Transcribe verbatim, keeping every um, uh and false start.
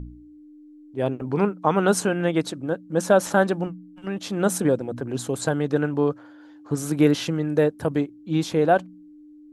Yani bunun ama nasıl önüne geçip ne- mesela sence bunun için nasıl bir adım atabilir? Sosyal medyanın bu hızlı gelişiminde tabii iyi şeyler